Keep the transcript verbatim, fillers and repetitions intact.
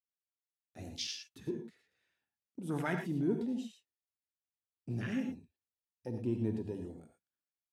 Ein Stück? So weit wie möglich? Nein, entgegnete der Junge.